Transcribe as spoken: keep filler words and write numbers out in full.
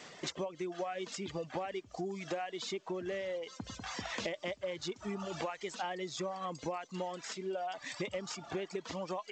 Espoir des whiteys, mon bas les couilles dans les chocolats. Eh eh eh, j'ai eu mon bac à les gens, battement de là. Les M C pètent les plongeurs